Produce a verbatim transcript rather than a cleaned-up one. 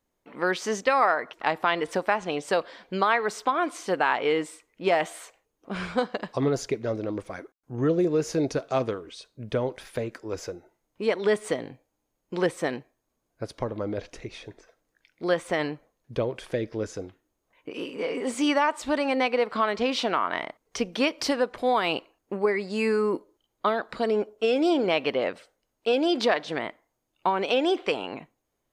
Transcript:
versus dark. I find it so fascinating. So my response to that is yes. I'm going to skip down to number five. Really listen to others. Don't fake listen. Yeah, listen. Listen. That's part of my meditations. Listen. Don't fake listen. See, that's putting a negative connotation on it. To get to the point where you aren't putting any negative, any judgment on anything,